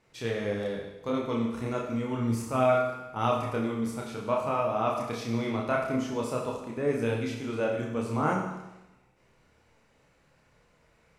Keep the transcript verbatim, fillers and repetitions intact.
שקודם כל מבחינת ניהול משחק, אהבתי את הניהול משחק של בכר, אהבתי את השינויים הטקטיים שהוא עשה תוך כדי, זה הרגיש כאילו זה היה בדיוק בזמן.